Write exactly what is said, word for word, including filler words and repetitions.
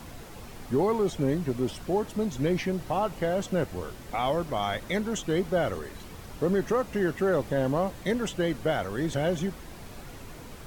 You're listening to the Sportsman's Nation Podcast Network, powered by Interstate Batteries. From your truck to your trail camera, Interstate Batteries has you